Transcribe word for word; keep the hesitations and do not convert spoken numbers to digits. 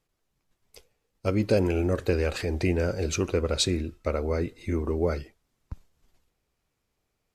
Habita en el norte de Argentina, el sur de Brasil, Paraguay y Uruguay.